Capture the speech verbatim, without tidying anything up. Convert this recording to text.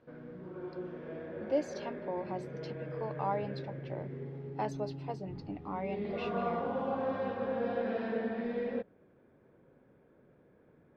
This temple has the typical Aryan structure, as was present in Aryan Kashmir.